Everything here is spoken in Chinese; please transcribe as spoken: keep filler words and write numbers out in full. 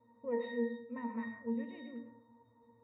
或者是谩骂，我觉得这就